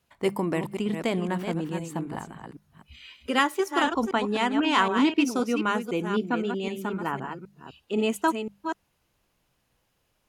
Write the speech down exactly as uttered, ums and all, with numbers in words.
de convertirte en una familia ensamblada. Gracias por acompañarme a un episodio más de Mi Familia Ensamblada. En esta ocasión